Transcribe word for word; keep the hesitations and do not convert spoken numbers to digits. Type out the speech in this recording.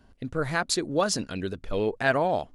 And perhaps it wasn't under the pillow at all.